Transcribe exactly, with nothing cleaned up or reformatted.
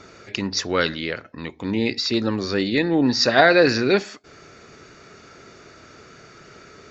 Akken ttwaliɣ, nekkni s yilemẓiyen ur nesɛi ara azref.